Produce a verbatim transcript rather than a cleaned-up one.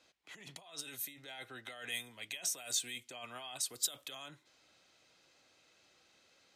pretty positive feedback regarding my guest last week, Don Ross. What's up, Don?